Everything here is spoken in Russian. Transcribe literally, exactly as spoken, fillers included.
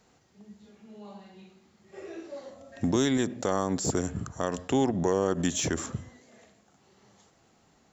были танцы артур бабичев